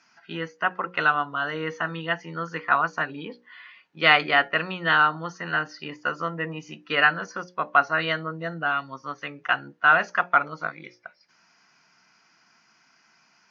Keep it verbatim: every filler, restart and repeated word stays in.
fiesta porque la mamá de esa amiga sí nos dejaba salir y allá terminábamos en las fiestas donde ni siquiera nuestros papás sabían dónde andábamos. Nos encantaba escaparnos a fiestas.